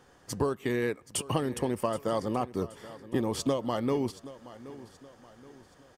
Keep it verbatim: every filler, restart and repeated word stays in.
It's Burkhead, one hundred twenty-five thousand, not to, you know, snub my nose.